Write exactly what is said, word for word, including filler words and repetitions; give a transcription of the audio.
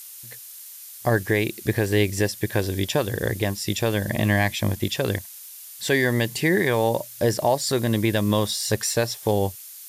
are great because they exist because of each other, or against each other, or interaction with each other. So your material is also going to be the most successful